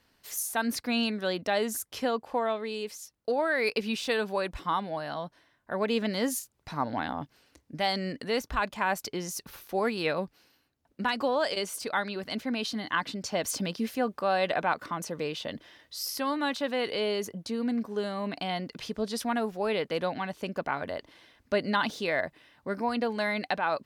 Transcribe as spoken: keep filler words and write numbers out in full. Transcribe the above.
sunscreen really does kill coral reefs, or if you should avoid palm oil, or what even is palm oil, then this podcast is for you. My goal is to arm you with information and action tips to make you feel good about conservation. So much of it is doom and gloom, and people just want to avoid it. They don't want to think about it. But not here. We're going to learn about